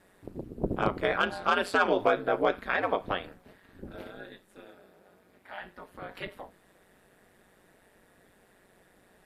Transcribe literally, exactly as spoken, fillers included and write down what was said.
Okay, Un unassembled, but uh, what kind of a plane? Uh, it's a kind of a kitfo.